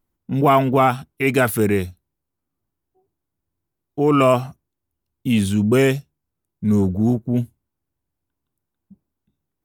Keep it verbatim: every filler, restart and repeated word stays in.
ngwa ngwa ị gafere ụlọ izugbe n'Ugwu Ukwu.